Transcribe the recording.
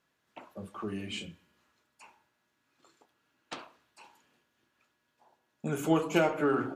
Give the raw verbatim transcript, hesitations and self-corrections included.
of creation. In the fourth chapter